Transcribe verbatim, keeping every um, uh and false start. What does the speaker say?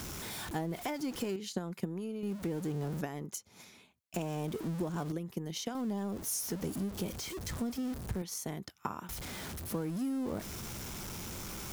an educational community building event. And we'll have a link in the show notes so that you get twenty percent off for you or